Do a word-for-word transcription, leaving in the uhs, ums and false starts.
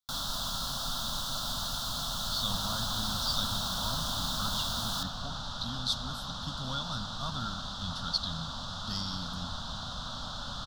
So by the segment one, the Birchfield Report deals with the peak oil and other interesting daily